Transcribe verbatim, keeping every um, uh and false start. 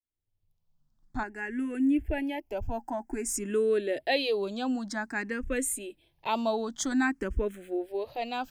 Pagalonyiƒe nye teƒe kɔkɔe si le wo le eye wònye modzakaɖeƒe si amewo tsona teƒe vovovowo hena